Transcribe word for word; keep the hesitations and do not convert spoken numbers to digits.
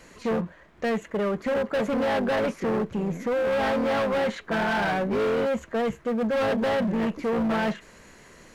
Tas kriaučiukas miega įsiūtį, siūla ne vaška, viskas tik duoda bičių maž.